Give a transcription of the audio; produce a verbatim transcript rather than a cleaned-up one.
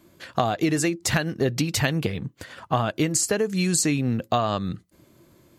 Uh, it is a ten a D ten game. Uh, instead of using um,